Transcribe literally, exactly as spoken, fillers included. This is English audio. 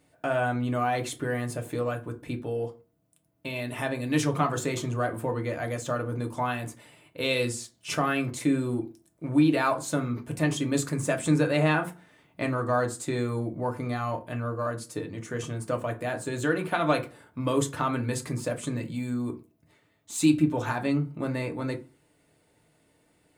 um, you know, I experience, I feel like with people and having initial conversations right before we get, I get started with new clients is trying to weed out some potentially misconceptions that they have in regards to working out, in regards to nutrition and stuff like that. So is there any kind of like most common misconception that you see people having when they when they